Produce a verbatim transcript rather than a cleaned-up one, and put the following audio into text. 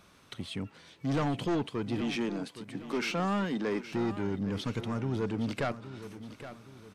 nutrition. Il a entre autres dirigé l'Institut Cochin, il a été de mille neuf cent quatre-vingt-douze à deux mille quatre